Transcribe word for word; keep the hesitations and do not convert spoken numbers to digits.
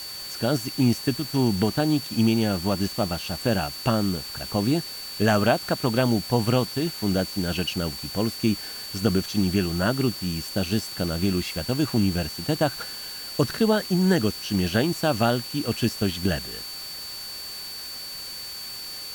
z Instytutu Botaniki imienia Władysława Schaffera Pan w Krakowie, laureatka programu Powroty Fundacji na Rzecz Nauki Polskiej, zdobywczyni wielu nagród i stażystka na wielu światowych uniwersytetach, odkryła innego sprzymierzeńca walki o czystość gleby.